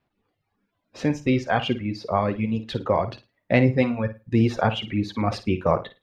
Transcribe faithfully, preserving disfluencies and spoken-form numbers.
Since these attributes are unique to God, anything with these attributes must be God.